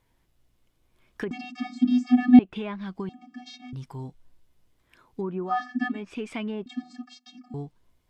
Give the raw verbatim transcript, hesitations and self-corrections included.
그 단순히 사람을 대항하고 있는 것이 아니고 오류와 흑암을 세상에 존속시키고